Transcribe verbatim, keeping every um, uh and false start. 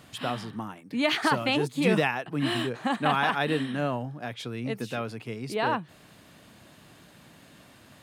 spouse's mind. Yeah, so thank just you. do that when you can do it. No, I, I didn't know, actually, it's that that was the case. Yeah. But